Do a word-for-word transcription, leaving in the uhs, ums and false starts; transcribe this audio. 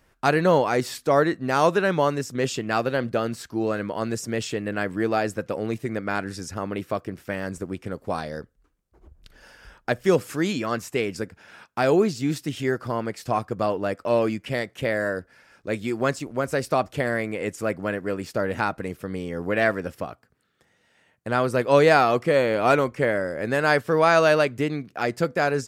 I don't know. I started, now that I'm on this mission, now that I'm done school and I'm on this mission, and I realize that the only thing that matters is how many fucking fans that we can acquire. I feel free on stage. Like, I always used to hear comics talk about, like, oh, you can't care. Like, you once you once I stopped caring, it's like when it really started happening for me, or whatever the fuck. And I was like, oh yeah, okay, I don't care. And then I, for a while, I like didn't. I took that as